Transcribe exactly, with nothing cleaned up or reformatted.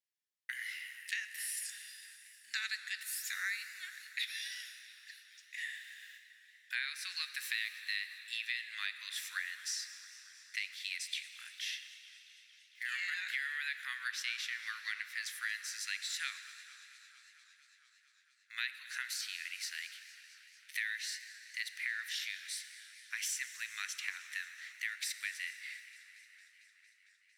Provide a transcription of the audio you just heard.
That's not a good sign. I also love the fact that even Michael's friends think he is too much. You remember, yeah. you remember the conversation where one of his friends is like, so, Michael comes to you and he's like, there's this pair of shoes. I simply must have them. They're exquisite.